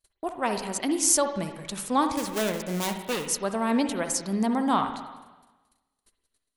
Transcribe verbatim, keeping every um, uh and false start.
What right has any soap maker to flaunt his wares in my face, whether I'm interested in them or not?